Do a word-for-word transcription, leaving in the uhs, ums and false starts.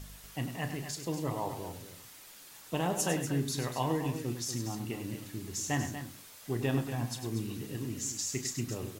an ethics overhaul bill. But outside groups are already focusing on getting it through the Senate, where Democrats will need at least sixty votes.